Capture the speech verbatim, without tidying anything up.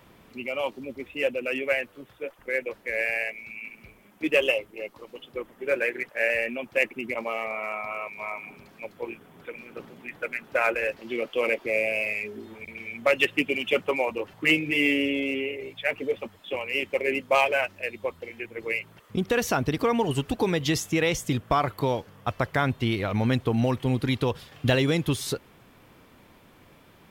dica, no? Comunque sia dalla Juventus, credo che mh, più di Allegri, ecco, lo faccio troppo più di Allegri, eh, non tecnica ma, ma, ma poi dal punto di vista mentale è un giocatore che mh, va gestito in un certo modo, quindi c'è anche questa opzione, io tornerei di Dybala e riportare indietro Higuaín. Interessante. Nicola Amoruso, tu come gestiresti il parco attaccanti al momento molto nutrito dalla Juventus